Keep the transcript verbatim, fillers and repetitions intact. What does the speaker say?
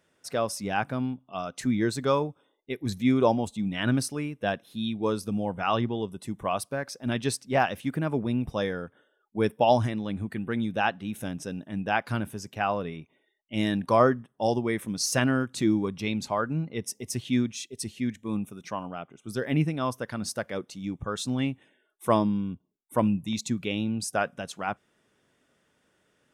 Pascal Siakam uh, two years ago, it was viewed almost unanimously that he was the more valuable of the two prospects. And I just, yeah, if you can have a wing player with ball handling who can bring you that defense and, and that kind of physicality and guard all the way from a center to a James Harden, it's it's a huge it's a huge boon for the Toronto Raptors. Was there anything else that kind of stuck out to you personally from from these two games that that's Raptors?